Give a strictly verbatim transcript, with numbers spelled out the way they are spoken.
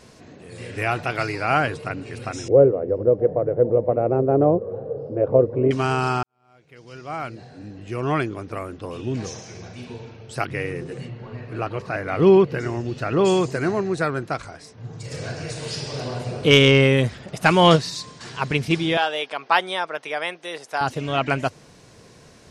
de alta calidad están, están en Huelva. Yo creo que, por ejemplo, para arándano, mejor clima que Huelva yo no lo he encontrado en todo el mundo. O sea que la Costa de la Luz, tenemos mucha luz, tenemos muchas ventajas. Eh, estamos a principio ya de campaña prácticamente, se está haciendo la planta